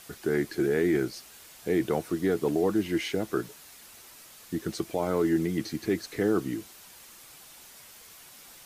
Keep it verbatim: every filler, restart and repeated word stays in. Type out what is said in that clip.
birthday today is, hey, don't forget, the Lord is your shepherd. He can supply all your needs. He takes care of you.